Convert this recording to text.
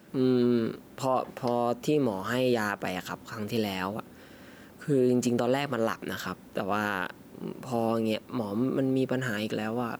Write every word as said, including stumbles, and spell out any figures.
อืมพอพอที่หมอให้ยาไปอะครับครั้งที่แล้วอะคือจริงๆตอนแรกมันหลับนะครับแต่ว่าพอเงี้ยหมอมันมีปัญหาอีกแล้วว่า